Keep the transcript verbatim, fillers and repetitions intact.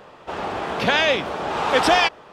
Kane, it's in!